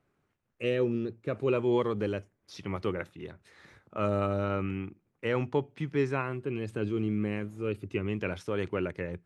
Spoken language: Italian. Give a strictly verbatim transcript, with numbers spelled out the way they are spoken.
è un capolavoro della cinematografia. Um, è un po' più pesante nelle stagioni in mezzo, effettivamente la storia è quella che è